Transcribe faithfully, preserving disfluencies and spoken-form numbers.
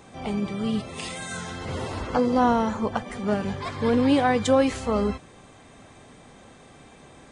and weak. Allahu Akbar, when we are joyful,